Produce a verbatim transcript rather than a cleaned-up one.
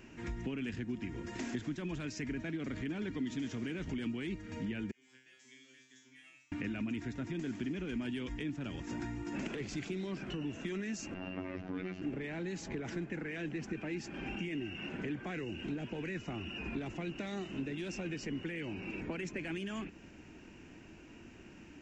por el Ejecutivo. Escuchamos al secretario regional de Comisiones Obreras, Julián Buey, y al de... en la manifestación del primero de mayo en Zaragoza. Exigimos soluciones a los problemas reales que la gente real de este país tiene. El paro, la pobreza, la falta de ayudas al desempleo. Por este camino